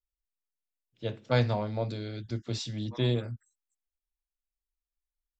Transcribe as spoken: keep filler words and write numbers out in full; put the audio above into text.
Il y a pas énormément de, de possibilités.